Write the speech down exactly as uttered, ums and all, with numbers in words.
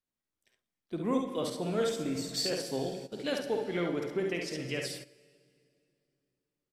The group was commercially successful but less popular with critics and jazz.